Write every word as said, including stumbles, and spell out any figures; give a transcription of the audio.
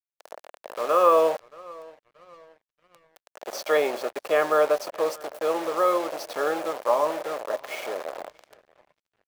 I don't know. It's strange that the camera that's supposed to film the road is turned the wrong direction.